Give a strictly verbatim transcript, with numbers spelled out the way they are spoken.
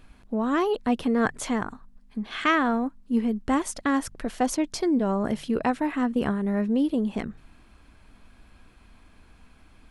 Why, I cannot tell, and how, you had best ask Professor Tyndall if you ever have the honor of meeting him.